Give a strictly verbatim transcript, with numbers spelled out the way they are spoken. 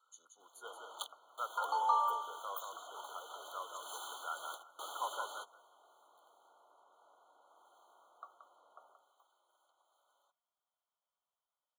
局部阵，那桃园以北的到新北、台北到基隆的南岸，靠在南。